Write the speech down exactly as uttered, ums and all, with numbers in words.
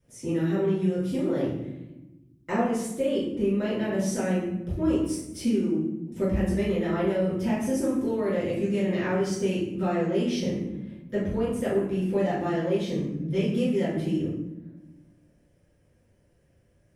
So, you know, how many you accumulate. Out of state, they might not assign points to for Pennsylvania. Now, I know Texas and Florida, if you get an out-of-state violation, the points that would be for that violation, they give them to you.